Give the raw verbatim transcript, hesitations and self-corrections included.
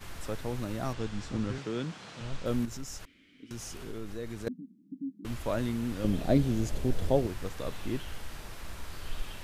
zweitausender Jahre, die ist wunderschön. Okay. Ja. Ähm, es ist, es ist äh, sehr gesellig und vor allen Dingen, ähm, eigentlich ist es todtraurig, was da abgeht.